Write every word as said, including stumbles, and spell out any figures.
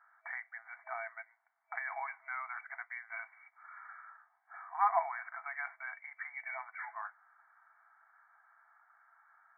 take me this time, and I always know there's going to be this, well, not always, because I guess the E P you did on the Dual Guard.